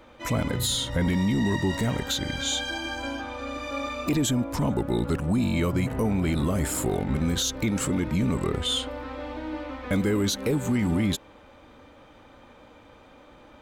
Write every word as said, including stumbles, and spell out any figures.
planets, and innumerable galaxies. It is improbable that we are the only life form in this infinite universe, and there is every reason